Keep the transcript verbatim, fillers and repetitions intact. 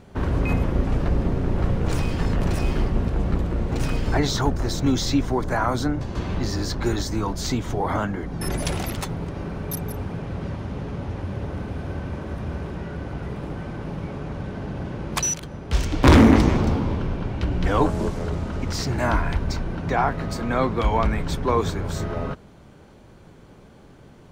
I just hope this new C four thousand is as good as the old C four hundred. Nope, it's not. Doc, it's a no-go on the explosives.